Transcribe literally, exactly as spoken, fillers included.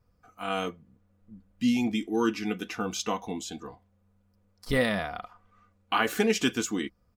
uh, being the origin of the term Stockholm Syndrome. Yeah. I finished it this week.